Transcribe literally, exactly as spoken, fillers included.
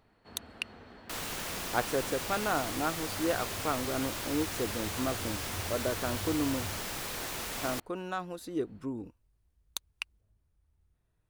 Akyerɛkyerɛkwan a n'ahosuo yɛ akokɔangua no ani kyerɛ benkum afa. Ɔda kanko no mu. Kanko no n'ahosuo yɛ blue.